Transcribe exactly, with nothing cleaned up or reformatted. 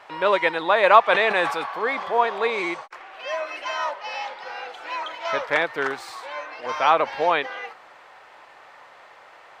Milligan and lay it up and in. It's a three-point lead. Pitt Panthers without a point.